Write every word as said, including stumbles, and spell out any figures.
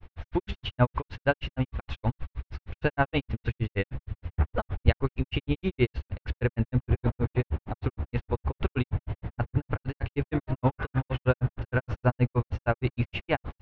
spójrzcie naukowcy dalej się na mnie patrzą, są przerażeni tym, co się dzieje. No, jakoś im się nie dziwię, jest eksperymentem, który wymknął się absolutnie spod kontroli. A tak naprawdę jak się wymknął, to może teraz zanegować cały ich świat.